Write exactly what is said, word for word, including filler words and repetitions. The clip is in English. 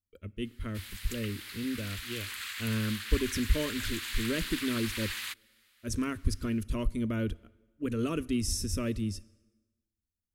a big part to play in that. Yeah. Um, but it's important to, to recognise that, as Mark was kind of talking about, with a lot of these societies,